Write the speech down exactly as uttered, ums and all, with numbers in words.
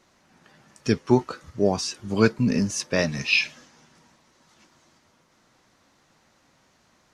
The book was written in Spanish.